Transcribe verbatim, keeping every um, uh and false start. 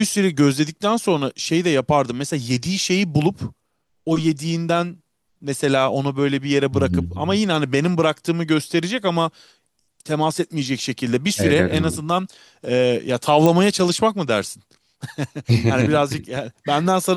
bir süre gözledikten sonra şey de yapardım. Mesela yediği şeyi bulup o yediğinden mesela onu böyle bir yere Hı hı. bırakıp ama yine hani benim bıraktığımı gösterecek ama temas etmeyecek şekilde bir süre Evet, evet, en anladım. azından e, ya tavlamaya çalışmak mı dersin? Yani birazcık yani benden sana